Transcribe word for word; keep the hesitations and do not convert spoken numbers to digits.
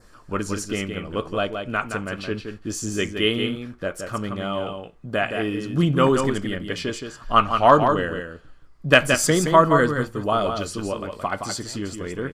What is what this, is this game, game going to look like? like? Not, Not to mention, mention, this is a game, game that's, that's coming out that, that is we know is going to be ambitious, ambitious on hardware. hardware. That's, that's the same, same hardware as Breath of the Wild, just what, like five to six years later.